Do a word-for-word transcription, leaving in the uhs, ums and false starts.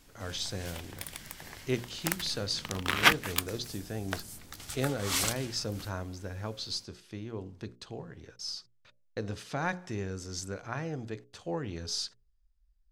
our sin. It keeps us from living those two things in a way sometimes that helps us to feel victorious. And the fact is, is that I am victorious